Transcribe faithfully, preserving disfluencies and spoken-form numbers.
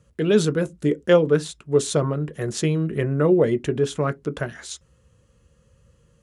Elizabeth, the eldest, was summoned and seemed in no way to dislike the task.